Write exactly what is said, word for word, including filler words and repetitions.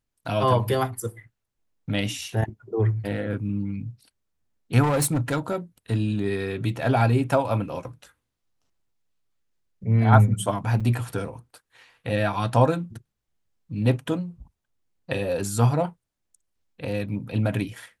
اه اه تمام. كده واحد صفر. ماشي. تمام دورك. أم، ايه هو اسم الكوكب اللي بيتقال عليه توأم الأرض؟ عارف انه امم صعب، هديك اختيارات. آه، عطارد، نبتون، آه، الزهرة، آه، المريخ.